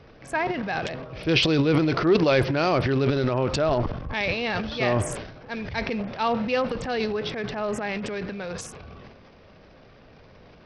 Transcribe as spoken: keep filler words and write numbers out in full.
Excited about it. Officially living the crude life now if you're living in a hotel. I am, so. Yes. I'm, I can, I'll be able to tell you which hotels I enjoyed the most.